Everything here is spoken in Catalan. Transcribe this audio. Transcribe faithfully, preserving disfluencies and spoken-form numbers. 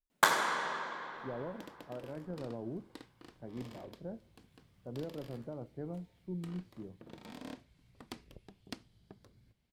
Llavors el raja de Daud, seguit d'altres, també va presentar la seva submissió.